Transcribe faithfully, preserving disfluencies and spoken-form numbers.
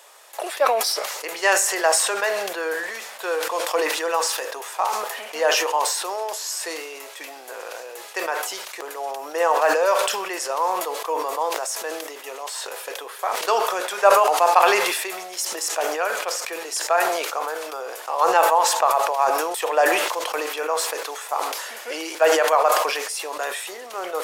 conférence? Eh bien, c'est la semaine de lutte contre les violences faites aux femmes. Mmh. Et à Jurançon, c'est une euh, thématique que l'on met en valeur tous les ans, donc au moment de la semaine des violences faites aux femmes. Donc, euh, tout d'abord, on va parler du féminisme espagnol, parce que l'Espagne est quand même euh, en avance par rapport à nous sur la lutte contre les violences faites aux femmes. Mmh. Et il va y avoir la projection d'un film,